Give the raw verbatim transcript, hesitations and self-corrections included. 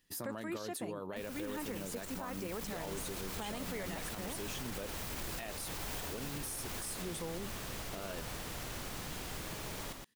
some of my guards shipping, who are right up there with me, you know, Zach Martin, day returns. Always deserve planning for your next conversation, but at twenty-six years old, uh,